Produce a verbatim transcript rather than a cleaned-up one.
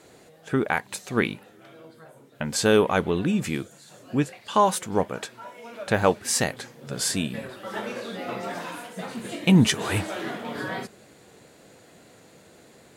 through Act three. And so I will leave you with past Robert to help set the scene. Enjoy.